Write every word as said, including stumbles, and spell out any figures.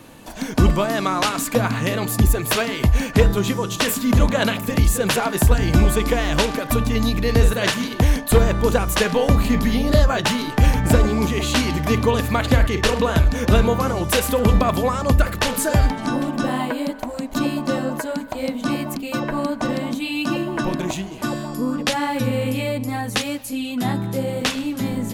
Hudba je má láska, jenom s ní jsem svej. Je to život, štěstí, droga, na který jsem závislej. Muzika je holka, co tě nikdy nezradí. Co je pořád s tebou, chybí, nevadí. Za ní můžeš jít, kdykoliv máš nějaký problém. Lemovanou cestou hudba volá, no tak pojď sem. Hudba je tvůj přítel, co tě vždycky podrží. Podrží. Hudba je jedna z věcí, na který mi